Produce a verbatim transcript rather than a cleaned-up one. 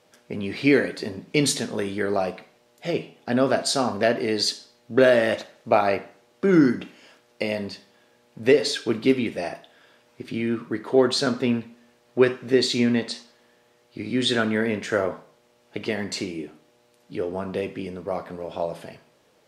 and you hear it, and instantly you're like, hey, I know that song. That is Blah by Bird. And this would give you that. If you record something with this unit, you use it on your intro, I guarantee you, you'll one day be in the Rock and Roll Hall of Fame.